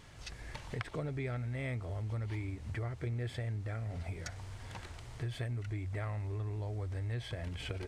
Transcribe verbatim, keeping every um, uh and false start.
It's going to be on an angle. I'm going to be dropping this end down here. This end will be down a little lower than this end, so that